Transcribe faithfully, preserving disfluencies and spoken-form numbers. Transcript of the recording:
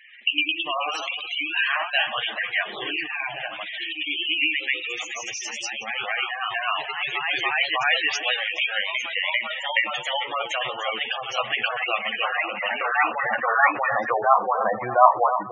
You need to love it. You have that money right now. So you have that money. You need to make those promises right, right now. If I buy this life insurance today, and don't run down the road, something comes up, and I go out, and I go out, and I go out, and I do not want to.